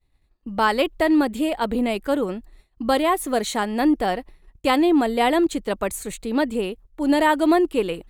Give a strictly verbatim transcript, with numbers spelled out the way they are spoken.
बालेट्टनमध्ये अभिनय करून बऱ्याच वर्षांनंतर त्याने मल्याळम चित्रपटसृष्टीमध्ये पुनरागमन केले.